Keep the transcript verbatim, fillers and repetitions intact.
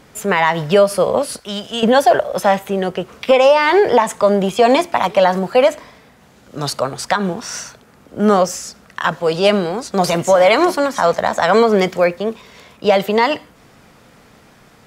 maravillosos y, y no solo, o sea, sino que crean las condiciones para que las mujeres nos conozcamos, nos apoyemos, nos empoderemos unas a otras, hagamos networking y al final